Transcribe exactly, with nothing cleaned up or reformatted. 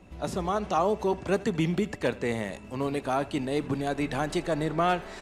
असमानताओं को प्रतिबिंबित करते हैं। उन्होंने कहा कि नए बुनियादी ढांचे का निर्माण